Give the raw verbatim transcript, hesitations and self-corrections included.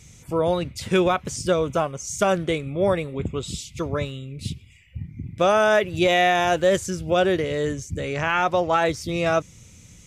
for only two episodes on a Sunday morning, which was strange. But yeah, this is what it is. They have a live stream up.